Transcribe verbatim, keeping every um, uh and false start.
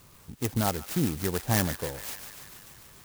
if not achieve, your retirement goals.